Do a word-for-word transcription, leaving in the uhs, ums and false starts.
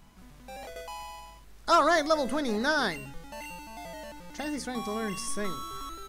Alright, level twenty-nine. Transie's trying to learn to sing.